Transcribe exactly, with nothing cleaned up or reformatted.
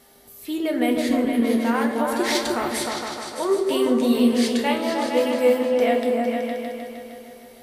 Viele Menschen geraten auf die Straße, um gegen die strengen Regeln der Regierung